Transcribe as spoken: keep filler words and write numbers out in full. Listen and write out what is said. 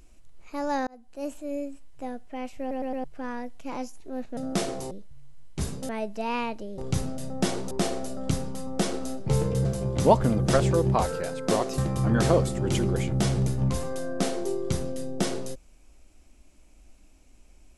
Hello, this is the Press Road Podcast with my daddy. Welcome to the Press Road Podcast, brought to you. I'm your host, Richard Grisham.